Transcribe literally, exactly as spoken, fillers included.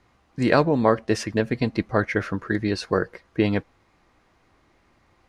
The album marked a significant departure from previous work, being a